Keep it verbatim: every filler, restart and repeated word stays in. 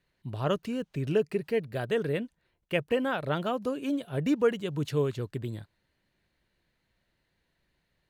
ᱵᱷᱟᱨᱚᱛᱤᱭᱚ ᱛᱤᱨᱞᱟᱹ ᱠᱨᱤᱠᱮᱴ ᱜᱟᱫᱮᱞ ᱨᱮᱱ ᱠᱮᱯᱴᱮᱱᱟᱜ ᱨᱟᱸᱜᱟᱣ ᱫᱚ ᱤᱧ ᱟᱹᱰᱤ ᱵᱟᱹᱲᱤᱡ ᱮ ᱵᱩᱡᱷᱟᱹᱣ ᱚᱪᱚ ᱠᱤᱫᱤᱧᱟ ᱾